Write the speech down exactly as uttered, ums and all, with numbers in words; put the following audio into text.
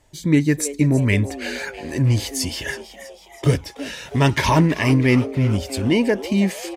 ich mir jetzt im Moment nicht sicher. Gut, man kann einwenden, nicht so negativ,